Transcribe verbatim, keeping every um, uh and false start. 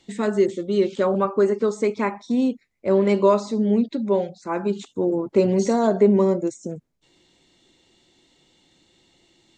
de fazer, sabia? Que é uma coisa que eu sei que aqui é um negócio muito bom, sabe? Tipo, tem muita demanda, assim.